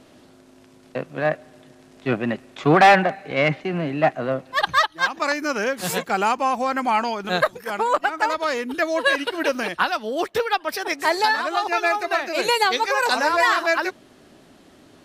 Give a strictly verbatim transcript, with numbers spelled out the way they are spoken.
പിന്നെ ചൂടാണ്ട് A C ഒന്നും ഇല്ല. അത് ഞാൻ പറയുന്നത് കലാപാഹ്വാനമാണോ എന്ന്. എന്റെ വോട്ട് എനിക്ക് വിടുന്നേ. അല്ല വോട്ട് വിടാം, പക്ഷെ